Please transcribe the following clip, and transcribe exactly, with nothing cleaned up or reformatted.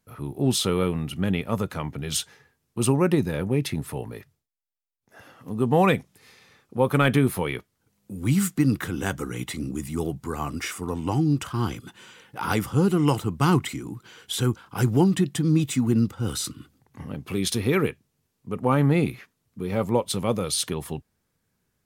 who also owned many other companies, was already there waiting for me. Well, good morning. What can I do for you? We've been collaborating with your branch for a long time. I've heard a lot about you, so I wanted to meet you in person. I'm pleased to hear it. But why me? We have lots of other skillful...